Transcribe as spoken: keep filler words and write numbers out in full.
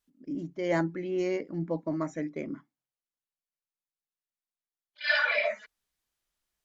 y te amplíe un poco más el tema.